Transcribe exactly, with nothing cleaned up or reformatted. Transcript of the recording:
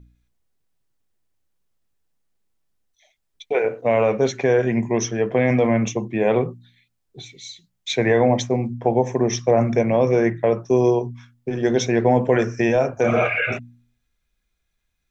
Sí, la verdad es que incluso yo poniéndome en su piel, es- es- sería como hasta un poco frustrante, ¿no? Dedicar tu, yo qué sé, yo como policía, tener